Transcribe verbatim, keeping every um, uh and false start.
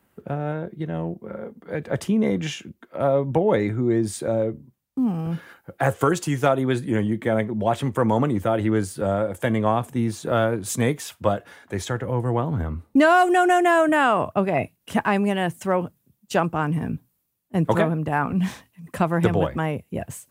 uh, you know, uh, a, a teenage uh, boy who is, uh, mm. at first he thought he was, you know, you kind of watch him for a moment, you thought he was uh, fending off these uh, snakes, but they start to overwhelm him. No, no, no, no, no. Okay, I'm going to throw, jump on him and throw okay. him down and cover the him boy. with my, yes.